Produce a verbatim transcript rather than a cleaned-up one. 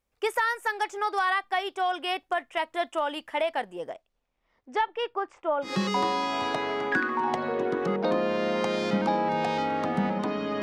किसान संगठनों द्वारा कई टोल गेट पर ट्रैक्टर ट्रॉली खड़े कर दिए गए, जबकि कुछ टोल गेट